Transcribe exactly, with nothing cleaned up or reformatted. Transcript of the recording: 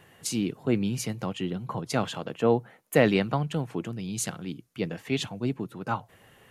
即会明显导致人口较少的州在联邦政府中的影响力变得非常微不足道。